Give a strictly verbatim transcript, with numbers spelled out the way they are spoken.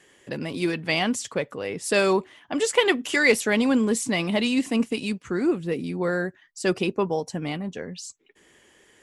and that you advanced quickly. So I'm just kind of curious, for anyone listening, how do you think that you proved that you were so capable to managers?